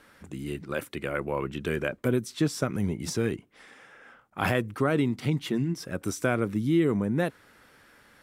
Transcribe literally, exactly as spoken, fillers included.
the year left to go, why would you do that? But it's just something that you see. I had great intentions at the start of the year, and when that